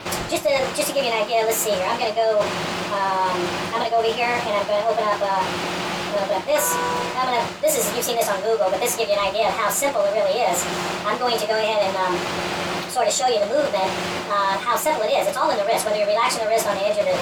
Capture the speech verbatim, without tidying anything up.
Just to, just to give you an idea, let's see here. I'm going to go, um, I'm going to go over here and I'm going to open up, uh, I'm going to open up this. I'm going to, this is, you've seen this on Google, but this will give you an idea of how simple it really is. I'm going to go ahead and um, sort of show you the movement, uh, how simple it is. It's all in the wrist, whether you're relaxing the wrist on the edge of the